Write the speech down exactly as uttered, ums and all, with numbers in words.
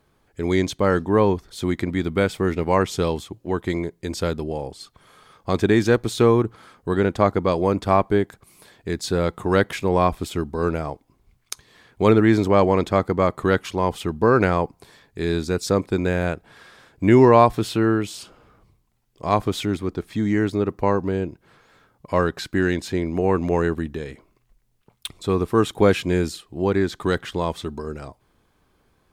And we inspire growth so we can be the best version of ourselves working inside the walls. On today's episode, we're going to talk about one topic. It's uh, correctional officer burnout. One of the reasons why I want to talk about correctional officer burnout is that's something that newer officers, officers with a few years in the department are experiencing more and more every day. So the first question is, what is correctional officer burnout?